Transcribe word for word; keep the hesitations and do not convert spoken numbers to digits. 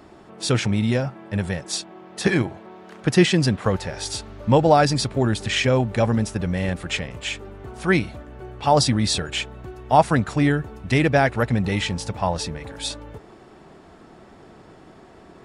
social media, and events. two. Petitions and protests, mobilizing supporters to show governments the demand for change. three. Policy research, offering clear, data-backed recommendations to policymakers.